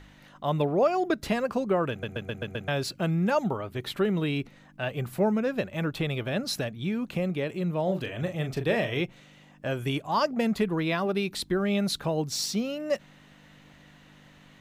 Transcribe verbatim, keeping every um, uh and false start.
Um, the Royal Botanical Garden has a number of extremely uh, informative and entertaining events that you can get involved in. And today, uh, the augmented reality experience called Seeing